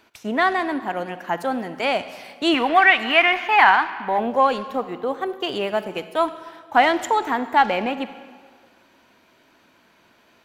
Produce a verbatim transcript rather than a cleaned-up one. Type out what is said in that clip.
비난하는 발언을 가졌는데 이 용어를 이해를 해야 먼거 인터뷰도 함께 이해가 되겠죠? 과연 초단타 매매기